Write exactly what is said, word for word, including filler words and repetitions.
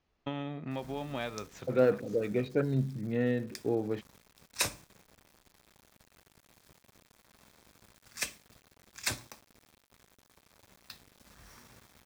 uma boa moeda, de certeza. Paguei, paguei. Gastei muito dinheiro. Ou